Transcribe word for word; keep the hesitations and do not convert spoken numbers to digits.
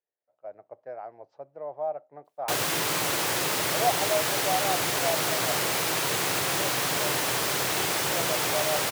نقطتين على المتصدر وفارق نقطة على روح على المباراة.